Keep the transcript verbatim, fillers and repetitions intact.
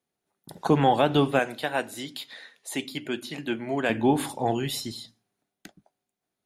Comment Radovan Karadžić s'équipe-t-il de moules à gaufres en Russie?